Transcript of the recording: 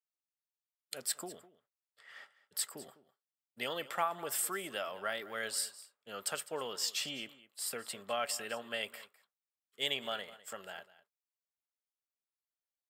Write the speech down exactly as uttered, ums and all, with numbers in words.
That's cool. It's cool. The only problem with free, though, right? Whereas, you know, Touch Portal is cheap. It's thirteen bucks. They don't make any money from that.